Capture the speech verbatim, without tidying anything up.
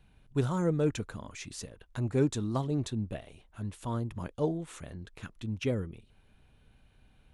"We'll hire a motor car," she said, "and go to Lullington Bay and find my old friend Captain Jeremy."